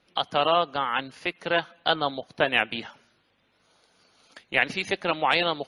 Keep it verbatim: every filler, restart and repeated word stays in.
أتراجع عن فكرة أنا مقتنع بيها. يعني في فكرة معينة